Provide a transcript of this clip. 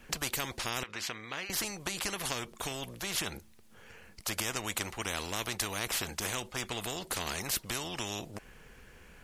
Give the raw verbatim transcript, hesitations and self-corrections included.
to become part of this amazing beacon of hope called Vision. Together we can put our love into action to help people of all kinds build or